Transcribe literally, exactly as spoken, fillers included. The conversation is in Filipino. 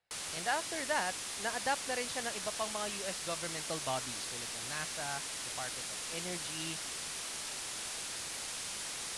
And after that, na-adapt na rin siya ng iba pang mga U S governmental bodies tulad ng NASA, Department of Energy,